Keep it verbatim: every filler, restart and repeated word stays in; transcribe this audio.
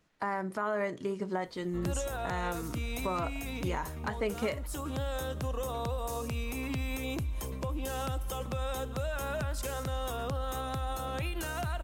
Um, Valorant, League of Legends, um, but yeah, I think it.